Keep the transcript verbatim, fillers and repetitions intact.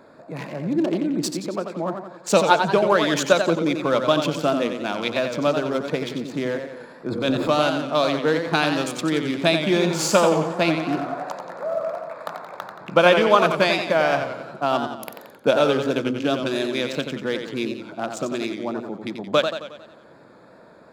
Yeah, are you going to be speaking much more? So I, don't worry, you're stuck with me for a bunch of Sundays now. We had some other rotations here. It's been fun. Oh, you're very kind, those three of you. Thank you. So thank you. But I do want to thank uh, um, the others that have been jumping in. We have such a great team, uh, so many wonderful people. But